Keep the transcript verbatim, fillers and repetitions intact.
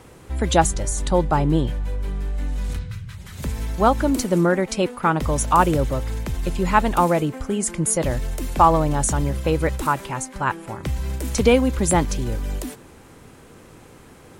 For Justice, told by me. Welcome to the Murder Tape Chronicles audiobook. If you haven't already, please consider following us on your favorite podcast platform. Today we present to you